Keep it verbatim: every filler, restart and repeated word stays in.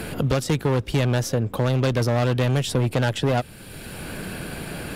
Bloodseeker with P M S and Culling Blade does a lot of damage, so he can actually out